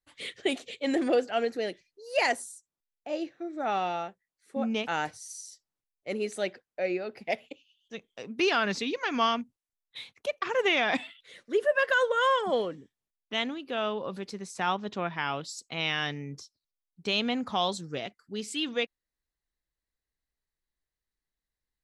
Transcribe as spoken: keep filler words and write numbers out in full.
like in the most ominous way, like, yes, a hurrah for Nick. us. And he's like, are you okay? Like, be honest, are you my mom? Get out of there. Leave Rebecca alone. Then we go over to the Salvatore house and Damon calls Rick. We see Rick